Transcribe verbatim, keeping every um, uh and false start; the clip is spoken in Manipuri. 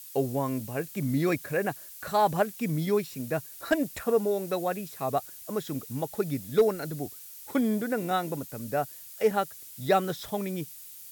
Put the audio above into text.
ꯑꯋꯥꯡ ꯚꯥꯔꯠꯀꯤ ꯃꯤꯑꯣꯏ ꯈꯔꯅ ꯈꯥ ꯚꯥꯔꯠꯀꯤ ꯃꯤꯑꯣꯏꯁꯤꯡꯗ ꯍꯟꯊꯕ ꯃꯑꯣꯡꯗ ꯋꯥꯔꯤ ꯁꯥꯕ ꯑꯃꯁꯨꯡ ꯃꯈꯣꯏꯒꯤ ꯂꯣꯟ ꯑꯗꯨꯕꯨ ꯍꯨꯟꯗꯨꯅ ꯉꯥꯡꯕ ꯃꯇꯝꯗ ꯑꯩꯍꯥꯛ ꯌꯥꯝꯅ ꯁꯥꯎꯅꯤꯡꯉꯤ ꯫